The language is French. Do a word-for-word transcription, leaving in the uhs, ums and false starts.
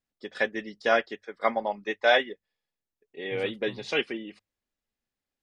qui est très délicat, qui est fait vraiment dans le détail. Et euh, bah, bien sûr, il faut, il faut